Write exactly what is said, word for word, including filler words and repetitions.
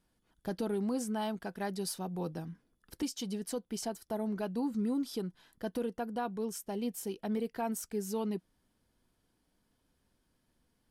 который мы знаем как Радио Свобода. В тысяча девятьсот пятьдесят втором году в Мюнхен, который тогда был столицей американской зоны